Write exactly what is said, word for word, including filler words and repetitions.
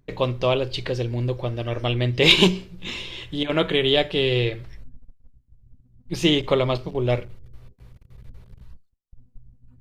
con todas las chicas del mundo cuando normalmente y uno creería que sí, con la más popular.